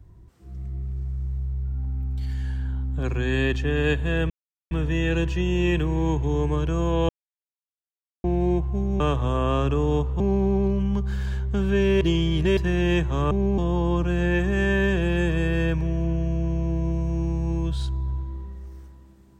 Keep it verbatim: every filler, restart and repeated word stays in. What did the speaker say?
Regem Virginum Dominum venite amoremus.